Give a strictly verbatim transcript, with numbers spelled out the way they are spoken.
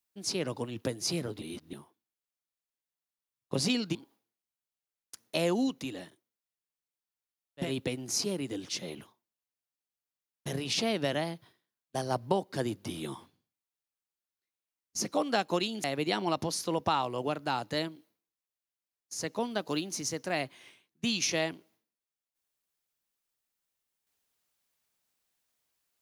pensiero con il pensiero di Dio. Così il è utile per i pensieri del cielo, per ricevere dalla bocca di Dio. Seconda Corinzi, vediamo l'Apostolo Paolo, guardate, Seconda Corinzi sei tre dice: